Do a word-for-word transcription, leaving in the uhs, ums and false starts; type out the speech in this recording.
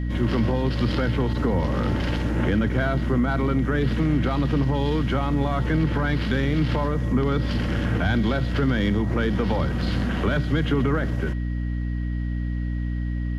to compose the special score. In the cast were Madeline Grayson, Jonathan Hull, John Larkin, Frank Dane, Forrest Lewis, and Les Tremaine, who played the voice. Les Mitchell directed.